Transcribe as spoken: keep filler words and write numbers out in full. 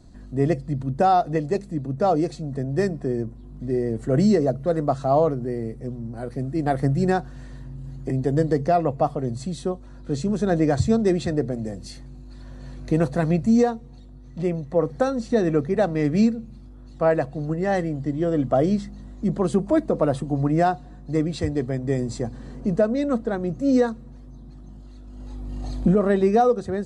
del exdiputado, del exdiputado y exintendente de, de Florida y actual embajador de, en Argentina, Argentina, el intendente Carlos Pájaro Enciso, recibimos una delegación de Villa Independencia que nos transmitía la importancia de lo que era MEVIR para las comunidades del interior del país y por supuesto para su comunidad de Villa Independencia. Y también nos transmitía lo relegado que se ven